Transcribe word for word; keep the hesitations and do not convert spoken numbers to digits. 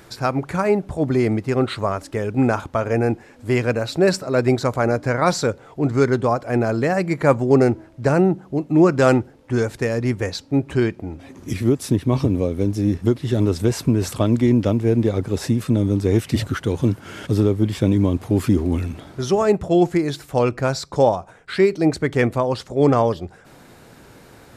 haben kein Problem mit ihren schwarz-gelben Nachbarinnen. Wäre das Nest allerdings auf einer Terrasse und würde dort ein Allergiker wohnen, dann und nur dann dürfte er die Wespen töten. Ich würde es nicht machen, weil wenn sie wirklich an das Wespennest rangehen, dann werden die aggressiv und dann werden sie heftig gestochen. Also da würde ich dann immer einen Profi holen. So ein Profi ist Volker Skor, Schädlingsbekämpfer aus Frohnhausen.